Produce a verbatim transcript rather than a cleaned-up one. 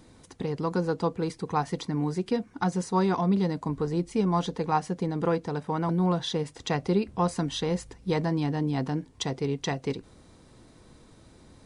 predloga za top listu klasične muzike, a za svoje omiljene kompozicije možete glasati na broj telefona nula šest četiri osam šest jedan jedan jedan četiri četiri.